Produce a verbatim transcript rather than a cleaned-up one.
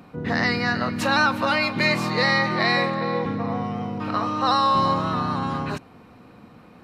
I ain't got no time for you, bitch, yeah. Uh-huh.